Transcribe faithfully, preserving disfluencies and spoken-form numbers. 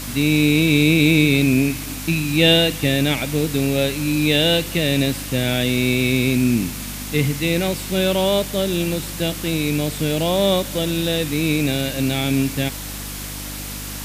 الدين إياك نعبد وإياك نستعين اهدنا الصراط المستقيم صراط الذين أنعمت